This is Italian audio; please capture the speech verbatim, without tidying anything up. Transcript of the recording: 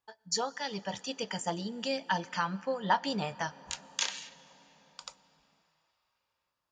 Gioca le partite casalinghe al campo La Pineta.